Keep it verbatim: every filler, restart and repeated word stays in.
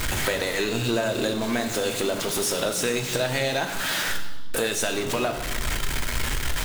esperé el, la, el momento de que la profesora se distrajera, eh, salí por la